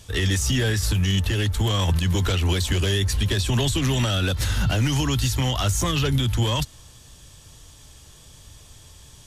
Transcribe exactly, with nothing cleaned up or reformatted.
Et les C I S du territoire du Bocage-Bressuire, explication dans ce journal. Un nouveau lotissement à Saint-Jacques-de-Thouars.